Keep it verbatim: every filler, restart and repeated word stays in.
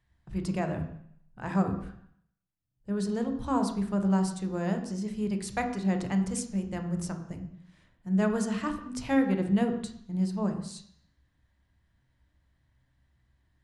of you together, I hope." There was a little pause before the last two words, as if he had expected her to anticipate them with something, and there was a half-interrogative note in his voice.